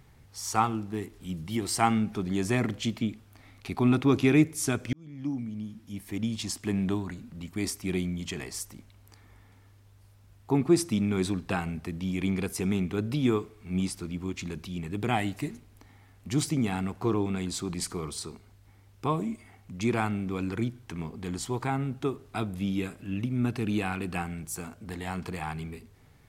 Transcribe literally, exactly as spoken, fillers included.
Salve, Iddio santo degli eserciti, che con la tua chiarezza più illumini i felici splendori di questi regni celesti. Con quest'inno esultante di ringraziamento a Dio, misto di voci latine ed ebraiche, Giustiniano corona il suo discorso. Poi, girando al ritmo del suo canto, avvia l'immateriale danza delle altre anime,